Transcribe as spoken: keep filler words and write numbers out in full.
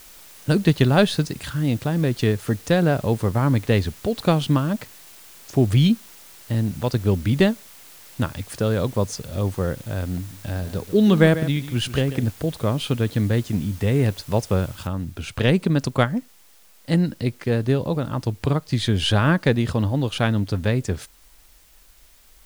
Leuk dat je luistert. Ik ga je een klein beetje vertellen over waarom ik deze podcast maak. Voor wie en wat ik wil bieden. Nou, ik vertel je ook wat over um, uh, de onderwerpen die ik bespreek in de podcast, zodat je een beetje een idee hebt wat we gaan bespreken met elkaar. En ik uh, deel ook een aantal praktische zaken die gewoon handig zijn om te weten